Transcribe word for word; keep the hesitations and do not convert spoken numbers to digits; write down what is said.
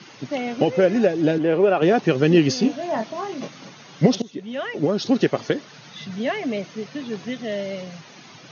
On peut aller la, la, la rue à l'arrière puis revenir ici. À Moi, je trouve, je, bien. Ouais, je trouve qu'il est parfait. Je suis bien, mais c'est ça, je veux dire... Euh...